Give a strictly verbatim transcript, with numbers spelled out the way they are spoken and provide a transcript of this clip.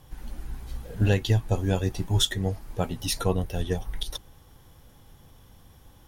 La guerre parut arrêtée brusquement par les discordes intérieures qui